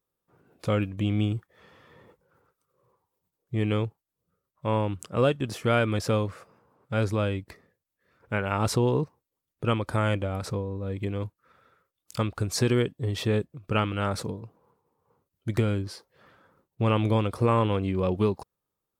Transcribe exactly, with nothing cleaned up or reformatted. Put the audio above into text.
thought it'd be me. You know, um, I like to describe myself as like an asshole, but I'm a kind asshole. Like, you know, I'm considerate and shit, but I'm an asshole because when I'm gonna clown on you, I will.